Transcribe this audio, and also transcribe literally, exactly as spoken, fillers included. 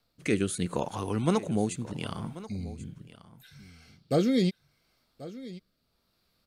함께 해줬으니까 아, 얼마나 고마우신 분이야. 얼마나 고마우신 분이야. 나중에 이, 나중에 이